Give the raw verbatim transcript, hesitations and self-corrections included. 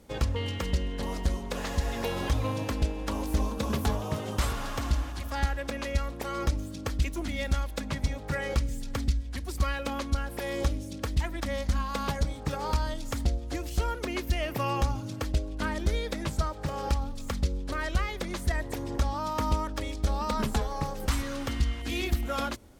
If I had a million tongues, it would be enough to give you praise. People smile on my face. Every day I rejoice. You've shown me favor. I live in surplus. My life is set to Lord because of you. If not,